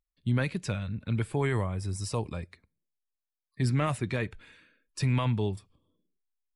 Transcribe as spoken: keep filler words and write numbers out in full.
You make a turn, and before your eyes is the Salt Lake. His mouth agape, Ting mumbled,